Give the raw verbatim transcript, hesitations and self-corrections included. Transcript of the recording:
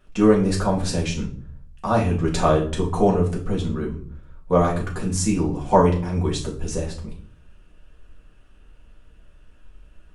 During this conversation, I had retired to a corner of the prison room, where I could conceal the horrid anguish that possessed me.